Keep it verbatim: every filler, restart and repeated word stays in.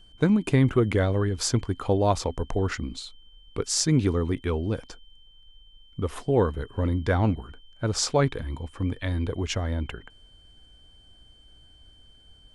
Then we came to a gallery of simply colossal proportions, but singularly ill-lit, the floor of it running downward at a slight angle from the end at which I entered.